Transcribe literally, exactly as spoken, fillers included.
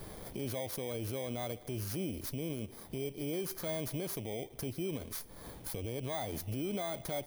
is also a zoonotic disease, meaning it is transmissible to humans. So they advise, do not touch